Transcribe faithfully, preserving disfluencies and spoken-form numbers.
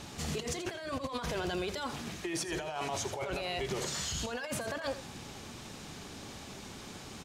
¿Y los choris tardan un poco más que el matambito? Sí, sí, tardan más, cuarenta minutos. Bueno, eso, tardan...